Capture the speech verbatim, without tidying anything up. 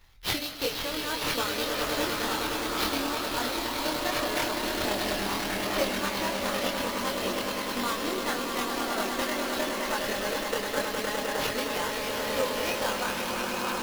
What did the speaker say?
श्री केशवनाथ स्वामी श्रीमद अनंतकोटा जन्माच्या ठाणे जिल्ह्यातील मानूर तालुक्याच्या कळसर उत्तर विभागावर असलेल्या डोंगरे गावात